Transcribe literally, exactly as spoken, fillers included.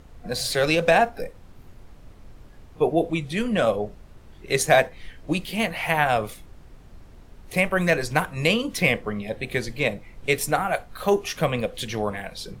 necessarily a bad thing. But what we do know is that we can't have tampering that is not name tampering yet, because again, it's not a coach coming up to Jordan Addison.